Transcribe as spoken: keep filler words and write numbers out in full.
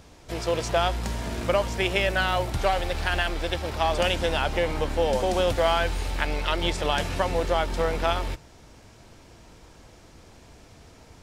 sort of stuff. But obviously here now, driving the Can-Am is a different car to anything that I've driven before. Four-wheel drive, and I'm used to like front-wheel drive touring car.